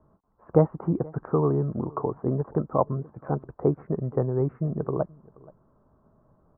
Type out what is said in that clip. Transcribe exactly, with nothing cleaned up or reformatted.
Scarcity of petroleum will cause significant problems for transportation and generation of electricity.